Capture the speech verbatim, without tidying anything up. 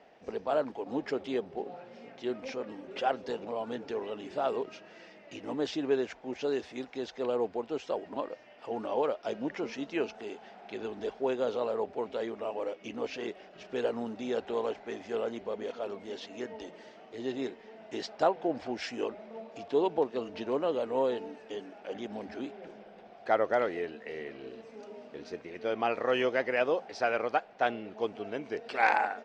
Preparan con mucho tiempo, son charters normalmente organizados, y no me sirve de excusa decir que es que el aeropuerto está a una hora. A una hora. Hay muchos sitios que, que donde juegas al aeropuerto hay una hora y no se esperan un día toda la expedición allí para viajar el día siguiente. Es decir, es tal confusión, y todo porque el Girona ganó en, en, allí en Montjuïc. Claro, claro, y el, el, el sentimiento de mal rollo que ha creado esa derrota tan contundente. Claro.